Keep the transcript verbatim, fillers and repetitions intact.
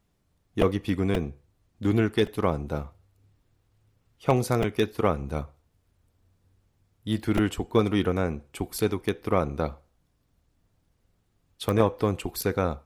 여기 비구는 눈을 꿰뚫어 안다. 형상을 꿰뚫어 안다. 이 둘을 조건으로 일어난 족쇄도 꿰뚫어 안다. 전에 없던 족쇄가